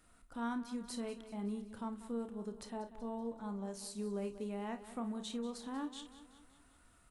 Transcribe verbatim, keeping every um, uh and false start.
Can't you take any comfort with a tadpole unless you laid the egg from which he was hatched?